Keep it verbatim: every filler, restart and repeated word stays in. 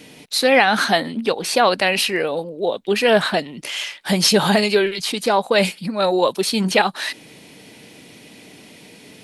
虽然很有效，但是我不是很很喜欢的就是去教会，因为我不信教。